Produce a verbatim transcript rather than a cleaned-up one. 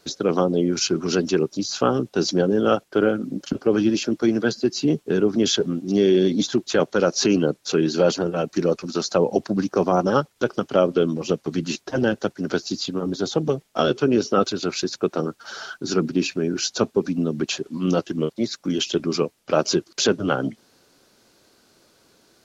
rejestrowane już w Urzędzie Lotnictwa, te zmiany, na które przeprowadziliśmy po inwestycji. Również instrukcja operacyjna, co jest ważne dla pilotów, została opublikowana. Tak naprawdę można powiedzieć, ten etap inwestycji mamy za sobą, ale to nie znaczy, że wszystko tam zrobiliśmy już, co powinno być na tym lotnisku. Jeszcze dużo pracy przed nami.